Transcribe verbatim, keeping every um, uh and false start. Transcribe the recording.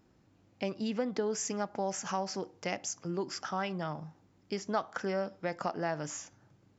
And even though Singapore's household debts looks high now, it's not clear record levels